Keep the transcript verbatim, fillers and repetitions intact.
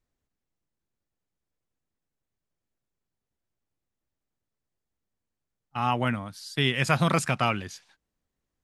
Ah, bueno, sí, esas son rescatables.